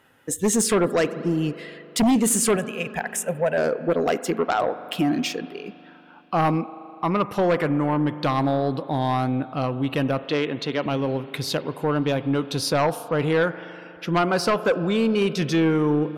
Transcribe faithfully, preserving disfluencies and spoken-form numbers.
This, this is sort of like the, to me, this is sort of the apex of what a what a lightsaber battle can and should be. Um, I'm going to pull like a Norm Macdonald on a Weekend Update and take out my little cassette recorder and be like, note to self right here, to remind myself that we need to do